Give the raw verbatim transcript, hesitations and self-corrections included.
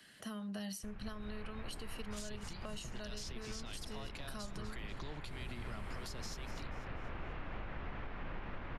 Tamam dersim planlıyorum. İşte firmalara gidip başvurular yapıyorum. İşte kaldığım